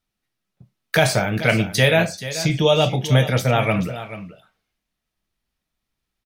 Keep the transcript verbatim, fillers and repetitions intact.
Casa entre mitgeres situada a pocs metres de la Rambla.